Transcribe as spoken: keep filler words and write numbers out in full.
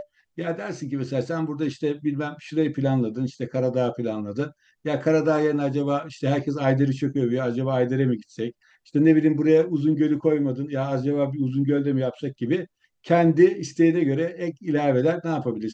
Ya dersin ki mesela sen burada işte bilmem şurayı planladın, işte Karadağ planladın. Ya Karadağ yerine acaba işte herkes Ayder'i çok övüyor. Acaba Ayder'e mi gitsek? İşte ne bileyim buraya Uzungöl'ü koymadın. Ya acaba bir Uzungöl'de mi yapsak gibi kendi isteğine göre ek ilaveler ne yapabilirsin?